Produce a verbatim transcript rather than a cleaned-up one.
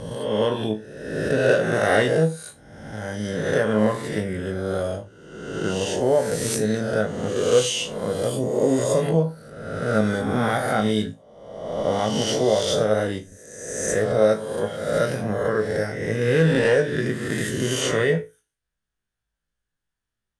برضه معايا يعني تعمل ماركتنج للمشروع بحيث ان انت متبقاش تاخد اول خطوة لما يكون معاك عميل او معاك مشروع تشتغل عليه، ساعتها تروح فاتح المقر بتاعك. هي البدايات بتفرق شوية